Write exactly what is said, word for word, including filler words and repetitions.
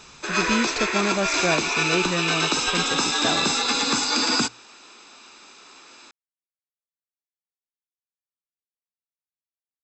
The bees took one of us grubs and laid her in one of the princess's cells.